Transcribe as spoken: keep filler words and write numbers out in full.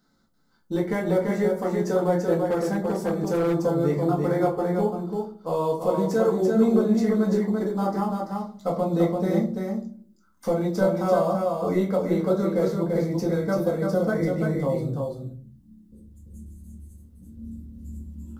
लेकिन depreciate furniture by ten percent तो furniture charge देखना पड़ेगा पड़ेगा अपन को। फर्नीचर ओपनिंग बैलेंस शीट में देखो कितना था था अपन देखते हैं फर्नीचर था तो एक अप्रैल का जो कैश फ्लो के नीचे देखा फर्नीचर था अठारह हज़ार